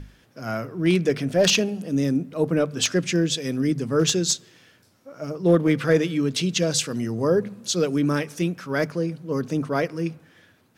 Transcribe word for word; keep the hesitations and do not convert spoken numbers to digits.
uh, read the confession and then open up the scriptures and read the verses. Uh, Lord, we pray that you would teach us from your word so that we might think correctly, Lord, think rightly.